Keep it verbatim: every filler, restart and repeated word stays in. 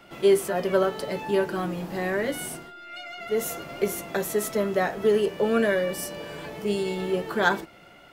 is uh, developed at IRCAM in Paris. This is a system that really honors the craft.